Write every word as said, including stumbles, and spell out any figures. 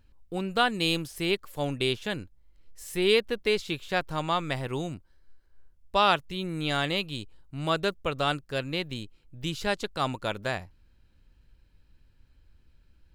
उं'दा namesake foundation सेह्‌त ते शिक्षा थमां महरूम भारती ञ्याणें गी मदद प्रदान करने दी दिशा च कम्म करदा ऐ।